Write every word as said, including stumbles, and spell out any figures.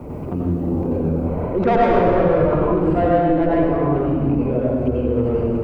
Ich hoffe, dass es uns zeigen kann.